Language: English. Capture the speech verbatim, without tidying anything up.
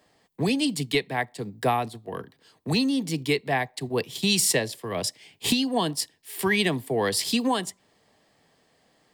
We need to get back to God's word. We need to get back to what he says for us. He wants freedom for us. He wants